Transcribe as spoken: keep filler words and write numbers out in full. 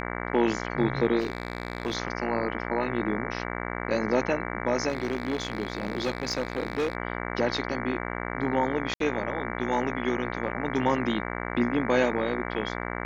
toz bulutları, toz fırtınaları falan geliyormuş. Yani zaten bazen görebiliyorsun gözle. Yani uzak mesafede gerçekten bir dumanlı bir şey var ama dumanlı bir görüntü var ama duman değil. Bildiğin baya baya bir toz.